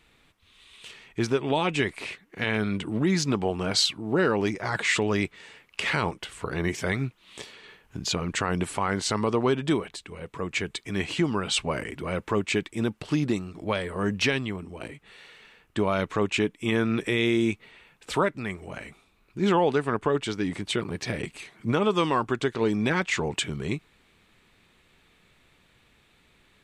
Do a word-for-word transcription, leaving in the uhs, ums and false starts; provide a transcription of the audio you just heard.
is that logic and reasonableness rarely actually count for anything. And so I'm trying to find some other way to do it. Do I approach it in a humorous way? Do I approach it in a pleading way or a genuine way? Do I approach it in a threatening way? These are all different approaches that you can certainly take. None of them are particularly natural to me.